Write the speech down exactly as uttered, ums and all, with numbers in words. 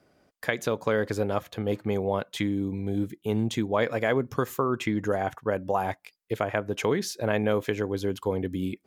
Kitesail Cleric is enough to make me want to move into white. Like I would prefer to draft red black if I have the choice, and I know Fissure Wizard's going to be